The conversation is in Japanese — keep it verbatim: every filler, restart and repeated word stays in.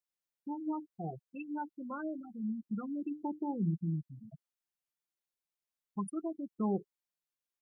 小学校見学前までに広めることを求めています。子育てと